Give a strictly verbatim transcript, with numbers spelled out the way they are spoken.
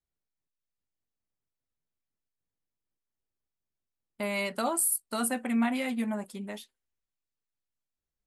Eh, dos, dos de primaria y uno de kinder.